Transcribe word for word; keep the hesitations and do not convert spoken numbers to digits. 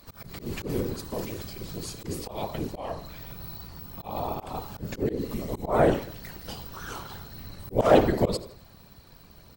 into this project is install and farm. Uh, during why? Why? Because